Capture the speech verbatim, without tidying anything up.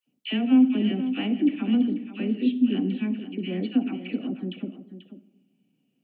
Er war von der zweiten Kammer des Preußischen Landtags gewählter Abgeordneter.